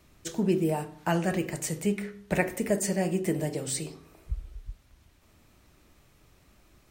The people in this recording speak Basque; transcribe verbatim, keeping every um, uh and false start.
eskubidea aldarrikatzetik praktikatzera egiten da jauzi.